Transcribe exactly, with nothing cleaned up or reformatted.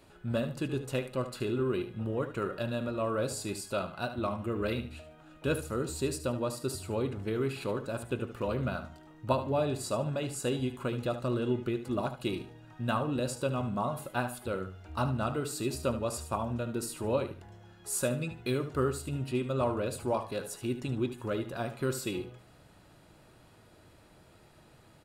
meant to detect artillery, mortar and M L R S system at longer range. The first system was destroyed very short after deployment, but while some may say Ukraine got a little bit lucky, now less than a month after, another system was found and destroyed, sending air-bursting G M L R S rockets hitting with great accuracy.